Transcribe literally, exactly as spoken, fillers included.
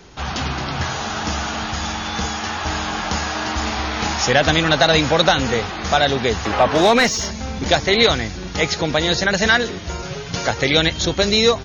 Será también una tarde importante para Luchetti. Papu Gómez y Castiglione, ex compañeros en Arsenal. Castiglione suspendido.